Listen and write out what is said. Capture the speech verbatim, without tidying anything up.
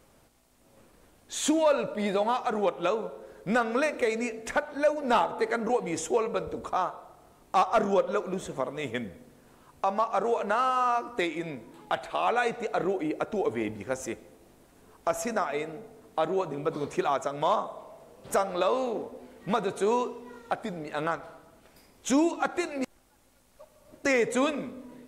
sual pi zonga arwat lo nang le kay ni that lo nak te kan ro bi sual bantu kha a arwat lo Lucifer ni hin ama arwa nak te in athala iti arui atu ave bi khasi asina in arwa ding batu thila chang ma chang lo madu chu atin mi angan chu atin mi te chun